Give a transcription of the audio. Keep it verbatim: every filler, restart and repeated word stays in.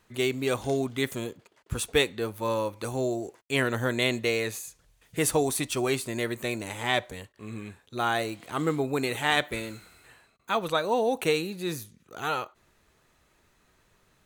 gave me a whole different perspective of the whole Aaron Hernandez, his whole situation and everything that happened. Mm-hmm. Like, I remember when it happened, I was like, oh, okay, he just, I don't,